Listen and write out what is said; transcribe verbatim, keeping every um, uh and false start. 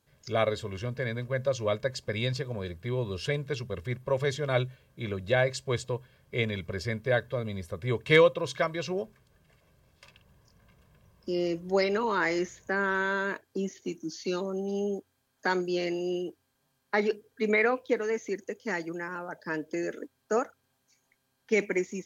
La resolución, teniendo en cuenta su alta experiencia como directivo docente, su perfil profesional y lo ya expuesto en el presente acto administrativo. ¿Qué otros cambios hubo? Eh, bueno, a esta institución también, hay, primero quiero decirte que hay una vacante de rector que precisamente